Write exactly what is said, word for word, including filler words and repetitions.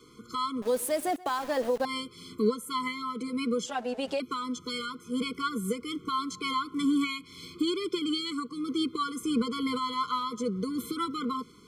खान गुस्से से पागल हो गए। गुस्सा है ऑडियो में बुशरा बीबी के पांच कैरात हीरे का जिक्र पांच कैरात नहीं है। हीरे के लिए हुकूमती पॉलिसी बदलने वाला आज दूसरों पर बहुत